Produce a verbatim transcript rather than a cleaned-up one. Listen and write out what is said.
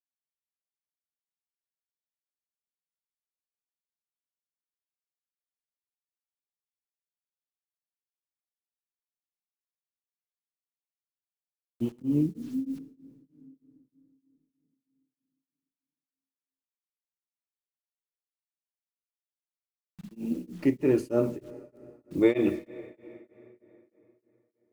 Qué interesante. Bueno,